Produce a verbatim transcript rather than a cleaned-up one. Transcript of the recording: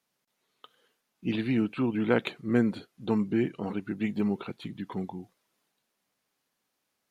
Il vit autour du lac Mend-Dombe en République démocratique du Congo.